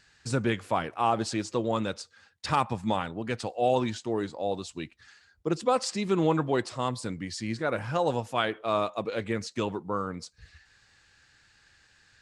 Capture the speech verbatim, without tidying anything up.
is a big fight. Obviously, it's the one that's top of mind. We'll get to all these stories all this week. But it's about Stephen Wonderboy Thompson, B C. He's got a hell of a fight uh, against Gilbert Burns.